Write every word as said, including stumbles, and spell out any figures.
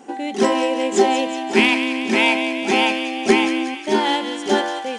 Good day, they say. Quack, quack, quack, quack. That is what they